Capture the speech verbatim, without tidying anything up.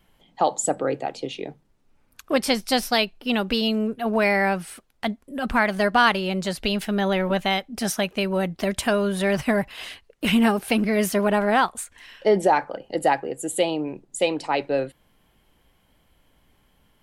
help separate that tissue. Which is just like, you know, being aware of a, a part of their body and just being familiar with it, just like they would their toes or their, you know, fingers or whatever else. Exactly. Exactly. It's the same, same type of